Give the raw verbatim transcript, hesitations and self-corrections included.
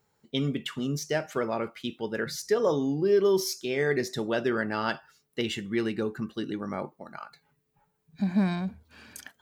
in between step for a lot of people that are still a little scared as to whether or not they should really go completely remote or not. Mm-hmm.